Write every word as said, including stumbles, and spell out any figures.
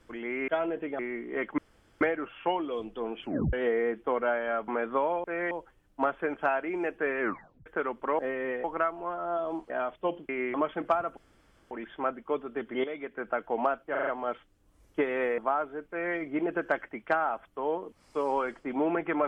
πολύ. Κάνετε για εκ μέρους όλων των ε, τώρα ε, εδώ. Ε, μας ενθαρρύνεται δεύτερο πρόγραμμα. Ε, αυτό που μας είναι πάρα πολύ σημαντικό, το ότι επιλέγετε τα κομμάτια μας και βάζετε. Γίνεται τακτικά αυτό. Το εκτιμούμε και μας